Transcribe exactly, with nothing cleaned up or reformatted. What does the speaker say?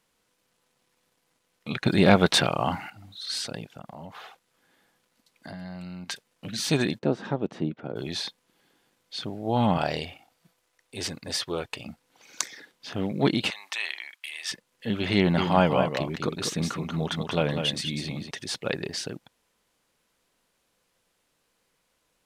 look at the avatar. Save that off. And we can see that it does have a T-pose. So why isn't this working? So what you can do is, over here in the hierarchy, we've got this thing called Morton Clone, which is using to display this. So